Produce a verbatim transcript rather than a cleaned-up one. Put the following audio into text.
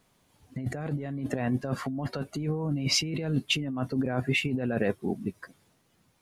Nei tardi anni trenta fu molto attivo nei serial cinematografici della Republic.